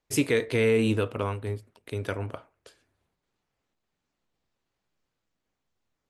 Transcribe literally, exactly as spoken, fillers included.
Sí, que, que he ido, perdón, que, que interrumpa.